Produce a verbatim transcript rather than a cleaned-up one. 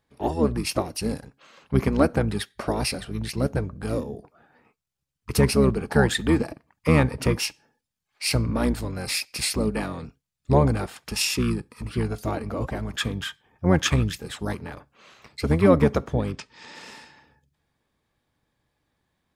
all of these thoughts in. We can let them just process. We can just let them go. It takes a little bit of courage to do that. And it takes some mindfulness to slow down long enough to see and hear the thought and go, okay, I'm going to change. I'm going to change this right now. So I think you all get the point.